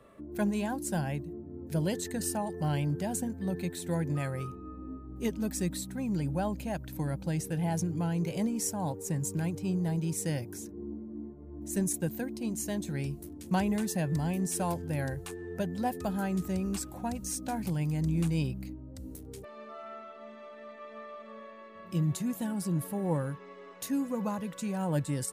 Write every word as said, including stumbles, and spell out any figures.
From the outside, the Lichka salt mine doesn't look extraordinary. It looks extremely well kept for a place that hasn't mined any salt since nineteen ninety-six. Since the thirteenth century, miners have mined salt there, but left behind things quite startling and unique. In two thousand four, two robotic geologists